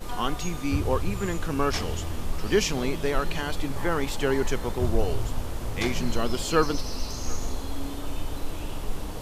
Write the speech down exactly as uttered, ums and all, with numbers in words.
On T V or even in commercials, traditionally they are cast in very stereotypical roles. Asians are the servants,